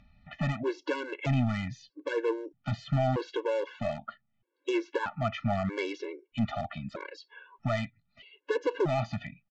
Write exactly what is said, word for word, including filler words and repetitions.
That it was done anyways by the, the smallest of all folk is that much more amazing in Tolkien's eyes, right? That's a philosophy.